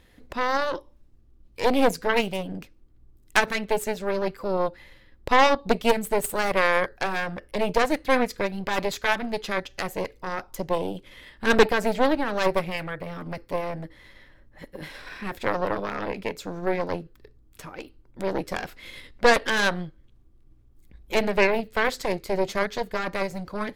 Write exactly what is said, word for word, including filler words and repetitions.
Paul, in his greeting, I think this is really cool. Paul begins this letter, um, and he does it through his greeting by describing the church as it ought to be, um, because he's really going to lay the hammer down with them. After a little while, it gets really tight, really tough. But um, in the very first two, to the church of God that is in Corinth,